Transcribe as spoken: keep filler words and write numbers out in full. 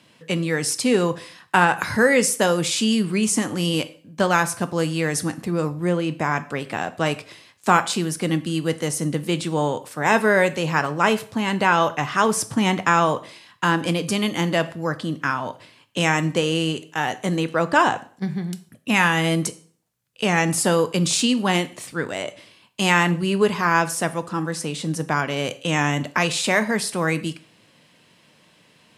and yours too. Uh, hers, though, she recently, the last couple of years, went through a really bad breakup. Like, thought she was going to be with this individual forever. They had a life planned out, a house planned out, um, and it didn't end up working out. And they uh, and they broke up. Mm-hmm. And and so and she went through it. And we would have several conversations about it. And I share her story because